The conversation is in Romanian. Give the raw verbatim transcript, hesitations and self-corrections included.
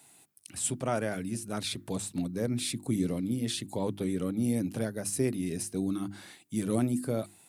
suprarealist, dar și postmodern, și cu ironie și cu autoironie. Întreaga serie este una ironică,